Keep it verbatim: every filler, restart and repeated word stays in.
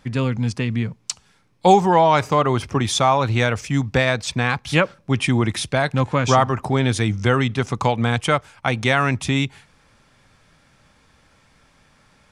Dillard in his debut? Overall, I thought it was pretty solid. He had a few bad snaps, yep. which you would expect. No question. Robert Quinn is a very difficult matchup. I guarantee